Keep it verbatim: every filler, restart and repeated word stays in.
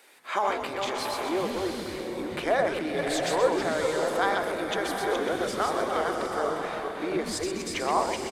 How I can just feel you can be extraordinary. The fact that you just feel good, it's not like you have to go be a Steve Jobs.